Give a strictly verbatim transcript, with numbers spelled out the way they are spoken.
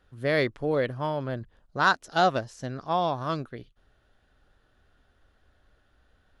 Very poor at home, and lots of us, and all hungry.